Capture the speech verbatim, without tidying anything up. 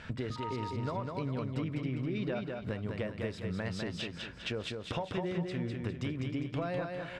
disc is not in your D V D reader, then you'll get this message. Just pop it into the D V D player